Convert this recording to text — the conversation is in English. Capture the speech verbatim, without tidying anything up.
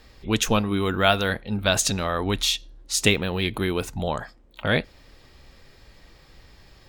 which one we would rather invest in or which statement we agree with more. All right.